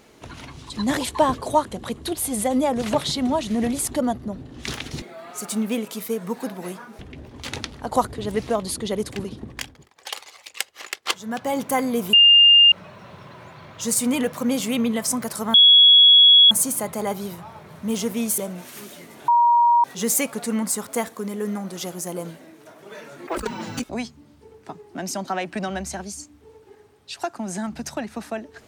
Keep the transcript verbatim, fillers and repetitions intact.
Je n'arrive pas à croire qu'après toutes ces années à le voir chez moi, je ne le lise que maintenant. C'est une ville qui fait beaucoup de bruit. À croire que j'avais peur de ce que j'allais trouver. Je m'appelle Tal Levy. Je suis née le premier juillet mille neuf cent quatre-vingt-six à Tel Aviv, mais je vis ici. Je sais que tout le monde sur Terre connaît le nom de Jérusalem. Oui, enfin, même si on travaille plus dans le même service. Je crois qu'on faisait un peu trop les faux folles.